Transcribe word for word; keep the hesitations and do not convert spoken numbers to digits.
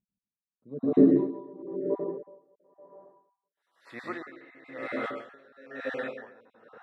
지브리